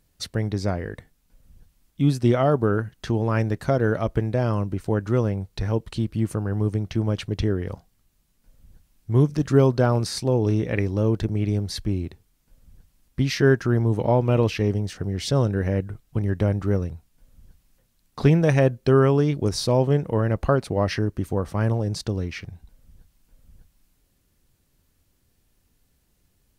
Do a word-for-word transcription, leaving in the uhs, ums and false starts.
spring desired. Use the arbor to align the cutter up and down before drilling to help keep you from removing too much material. Move the drill down slowly at a low to medium speed. Be sure to remove all metal shavings from your cylinder head when you're done drilling. Clean the head thoroughly with solvent or in a parts washer before final installation.